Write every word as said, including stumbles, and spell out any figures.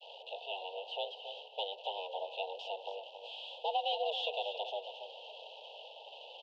jelenleg, hogy mennyit találtam a kérem szépen. Na de végül is sikerült az.